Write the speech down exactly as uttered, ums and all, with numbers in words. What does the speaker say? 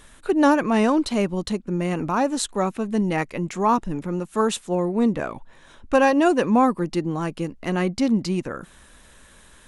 Could not at my own table take the man by the scruff of the neck and drop him from the first-floor window. But I know that Margaret didn't like it, and I didn't either.